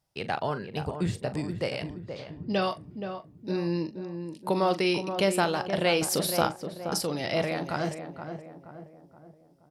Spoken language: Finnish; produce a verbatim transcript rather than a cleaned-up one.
on niin kuin ystävyyteen? No, no mm, mm, kun me oltiin kesällä reissussa sun ja Erian kanssa,